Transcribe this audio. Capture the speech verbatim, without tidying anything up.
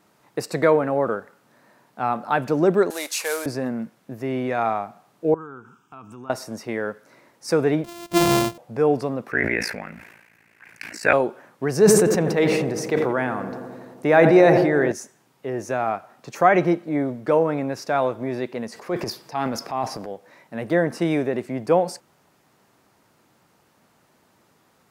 is to go in order. Um, I've deliberately chosen the uh, order of the lessons here so that each builds on the previous one. So resist the temptation to skip around. The idea here is, is uh, to try to get you going in this style of music in as quick as time as possible. And I guarantee you that if you don't